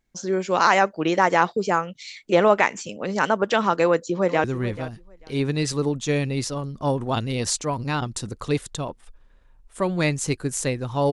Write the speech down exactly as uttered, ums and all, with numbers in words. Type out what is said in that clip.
司就是说啊，要鼓励大家互相联络感情，我就想那不正好给我机会聊。The river, even his little journeys on Old One Ear strong arm to the cliff top, from whence he could see the whole